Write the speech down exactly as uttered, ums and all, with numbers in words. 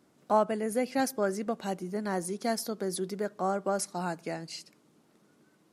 قابل ذکر است بازی با پدیده نزدیک است و به زودی به غار باز خواهد گشت.